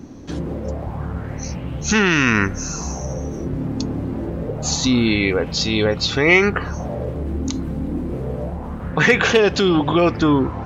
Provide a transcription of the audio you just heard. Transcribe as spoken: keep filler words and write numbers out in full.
Hmm. Let's see, let's see, let's think. We're going to go to